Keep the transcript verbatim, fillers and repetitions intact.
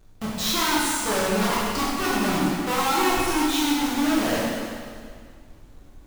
Chance for